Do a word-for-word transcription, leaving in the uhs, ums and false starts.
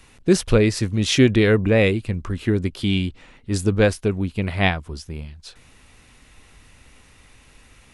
This place, if Monsieur d'Herblay can procure the key, is the best that we can have, was the answer.